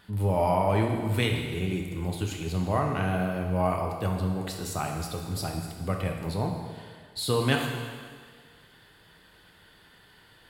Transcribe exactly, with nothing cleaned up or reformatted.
Var jo veldig liten og stusslig som barn. Jeg var alltid han som vokste senest og kom senest på puberteten og sånn. Så men jeg